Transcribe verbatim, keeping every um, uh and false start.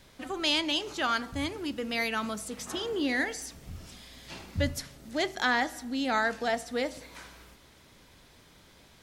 A wonderful man named Jonathan. We've been married almost sixteen years. But with us, we are blessed with